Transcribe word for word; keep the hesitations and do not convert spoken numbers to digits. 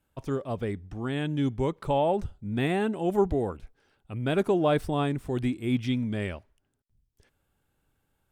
author of a brand new book called Man Overboard, a medical lifeline for the aging male.